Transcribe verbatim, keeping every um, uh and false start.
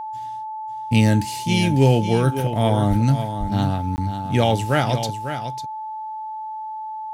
and he and will he work will on, on um, y'all's route. Y'all's route.